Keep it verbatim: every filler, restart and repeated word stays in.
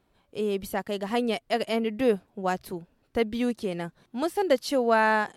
eh, bisa kai ga hanyar R N two wato ta biyu kenan. Mun san da cewa